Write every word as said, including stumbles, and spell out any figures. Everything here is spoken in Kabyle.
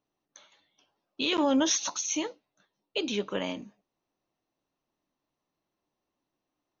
Yiwen usteqsi i d-yegran.